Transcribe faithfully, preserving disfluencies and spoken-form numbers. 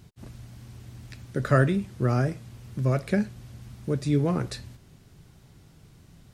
Bacardi? Rye? Vodka? What do you want?